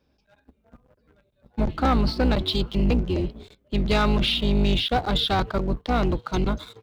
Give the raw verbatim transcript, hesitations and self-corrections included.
mukamusoni acika intege ntibyamushimisha ashaka gutandukana